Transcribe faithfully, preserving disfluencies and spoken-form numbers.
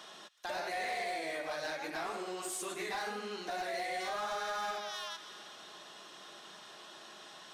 तदेव लग्नं सुधिनन्ददेव